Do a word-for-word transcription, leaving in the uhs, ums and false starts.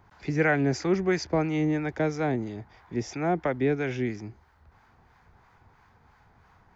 Федеральная служба исполнения наказания. Весна, победа, жизнь.